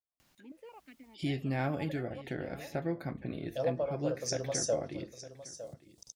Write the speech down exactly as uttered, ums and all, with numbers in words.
He is now a director of several companies and public sector bodies.